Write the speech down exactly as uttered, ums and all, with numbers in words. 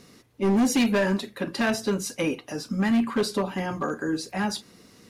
In this event, contestants ate as many Krystal hamburgers as